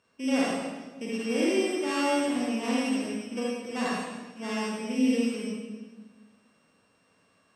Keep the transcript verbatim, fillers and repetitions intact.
No, the degrading flowers and the arrangements look black, while the leaves